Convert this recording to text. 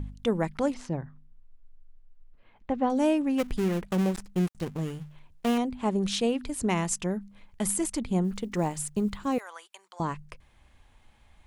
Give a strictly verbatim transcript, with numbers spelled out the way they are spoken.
"Directly, sir." The valet reappeared almost instantly, and, having shaved his master, assisted him to dress entirely in black.